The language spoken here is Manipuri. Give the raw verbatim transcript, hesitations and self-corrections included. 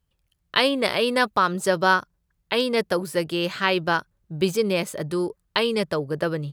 ꯑꯩꯅ ꯑꯩꯅ ꯄꯥꯝꯖꯕ, ꯑꯩꯅ ꯇꯧꯖꯒꯦ ꯍꯥꯏꯕ ꯕꯤꯖꯤꯅꯦꯁ ꯑꯗꯨ ꯑꯩꯅ ꯇꯧꯒꯗꯕꯅꯤ꯫